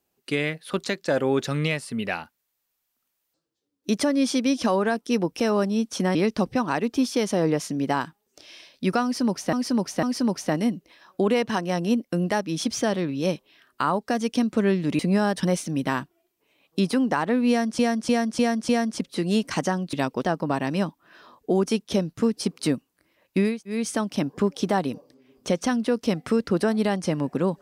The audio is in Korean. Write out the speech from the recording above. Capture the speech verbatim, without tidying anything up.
개 소책자로 정리했습니다. 이천이십이 겨울학기 목회원이 지난 일 덕평 알유티씨에서 열렸습니다. 유광수 목사, 유광수 목사, 유광수 목사는 올해 방향인 응답 이십사를 위해 아홉 가지 캠프를 누리 중요하 전했습니다. 이 중 나를 위한 지한 지한 지한 지한 집중이 가장 중요하다고 말하며 오직 캠프 집중, 유일, 유일성 캠프 기다림, 재창조 캠프 도전이란 제목으로